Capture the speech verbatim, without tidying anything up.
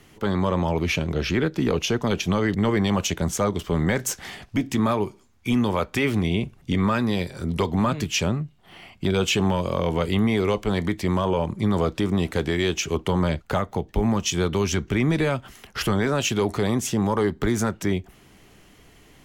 Pa mora malo više angažirati. Ja očekujem da će novi, novi njemački kancelar, gospodin Merz, biti malo inovativniji i manje dogmatičan mm. i da ćemo ovaj, i mi Europljani biti malo inovativniji kad je riječ o tome kako pomoći da dođe primirja, što ne znači da Ukrajinci moraju priznati